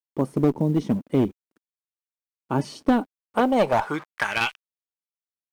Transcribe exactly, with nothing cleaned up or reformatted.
Possible condition A 明日雨が降ったら